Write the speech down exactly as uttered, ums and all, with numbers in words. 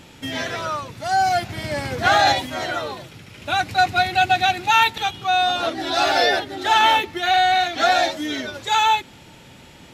Doctor పైన గారి నాయకత్వం. జై భీమ్.